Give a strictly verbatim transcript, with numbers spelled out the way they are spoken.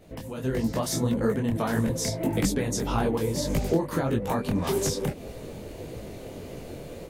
Whether in bustling urban environments, expansive highways, or crowded parking lots,